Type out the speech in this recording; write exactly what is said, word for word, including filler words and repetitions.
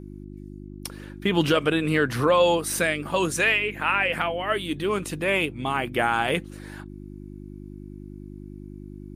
People jumping in here. Dro saying, Jose, hi, how are you doing today, my guy?